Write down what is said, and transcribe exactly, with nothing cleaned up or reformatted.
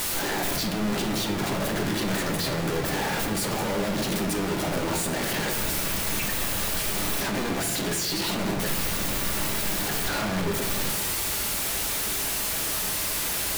自分の研究が全くできない会社なので、そこは割り切って全部食べますね。食べるのが好きですし、はい。